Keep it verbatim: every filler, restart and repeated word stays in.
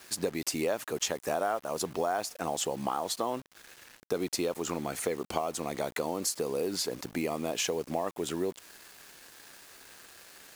It's W T F. Go check that out. That was a blast and also a milestone. W T F was one of my favorite pods when I got going, still is, and to be on that show with Mark was a real